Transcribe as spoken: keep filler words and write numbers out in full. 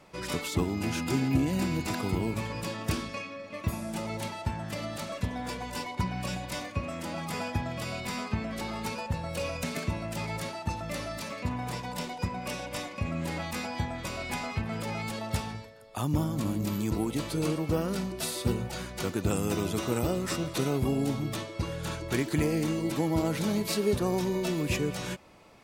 Чтоб солнышко не натекло. А мама не будет ругаться, когда разукрашу траву, приклею бумажный цветочек